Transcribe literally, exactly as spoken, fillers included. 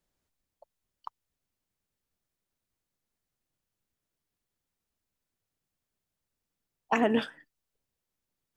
Ah, no.